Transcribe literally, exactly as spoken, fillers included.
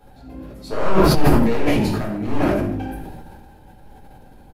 So all this information is coming in.